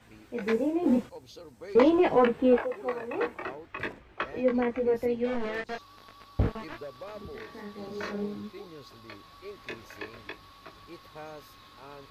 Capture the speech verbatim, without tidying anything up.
धेरै नै धेरै नै अड्किएको छ भने यो माथिबाट यो if the bubble is continuously increasing, it has an